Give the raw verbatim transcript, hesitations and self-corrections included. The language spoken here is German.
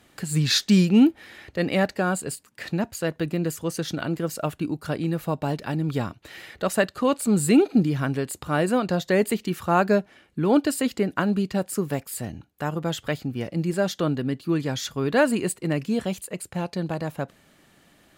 Sie stiegen, denn Erdgas ist knapp seit Beginn des russischen Angriffs auf die Ukraine vor bald einem Jahr. Doch seit kurzem sinken die Handelspreise und da stellt sich die Frage, lohnt es sich, den Anbieter zu wechseln? Darüber sprechen wir in dieser Stunde mit Julia Schröder. Sie ist Energierechtsexpertin bei der Ver